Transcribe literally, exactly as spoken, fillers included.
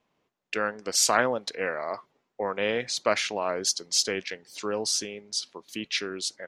During the silent era, Ornais specialized in staging thrill scenes for features and